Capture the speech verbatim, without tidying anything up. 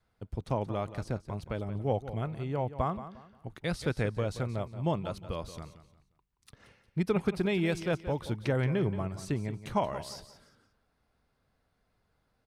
portabla kassettbandspelaren Walkman i Japan och S V T började sända Måndagsbörsen. nittonhundrasjuttionio släpper också Gary Numan singeln Cars.